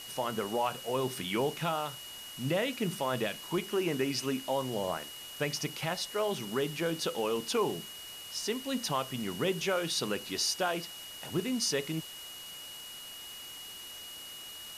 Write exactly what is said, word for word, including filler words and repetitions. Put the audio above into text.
Find the right oil for your car? Now you can find out quickly and easily online thanks to Castrol's Rego to Oil tool. Simply type in your Rego, select your state, and within seconds